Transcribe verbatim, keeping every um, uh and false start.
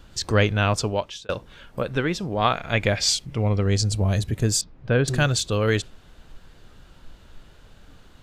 it's great now to watch still. Well, the reason why, I guess, one of the reasons why is because those mm. kind of stories